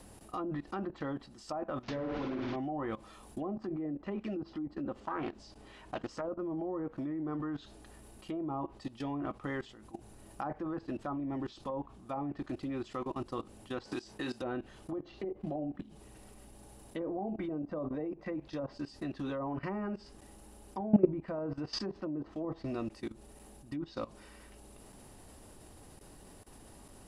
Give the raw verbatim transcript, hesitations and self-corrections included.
undeterred to the site of Derek Williams Memorial, once again taking the streets in defiance. At the site of the memorial, community members came out to join a prayer circle. Activists and family members spoke, vowing to continue the struggle until justice is done, which it won't be. It won't be until they take justice into their own hands, only because the system is forcing them to do so.